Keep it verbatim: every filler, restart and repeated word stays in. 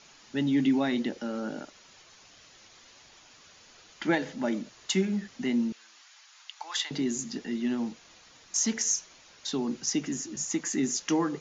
when you divide uh, twelve by two, then quotient is, you know, six. So six is six is stored